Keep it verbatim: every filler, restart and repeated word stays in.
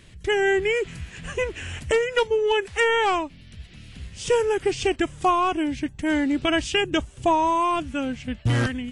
Danny, ain't number one L. Sound like I said the father's attorney, but I said the father's attorney.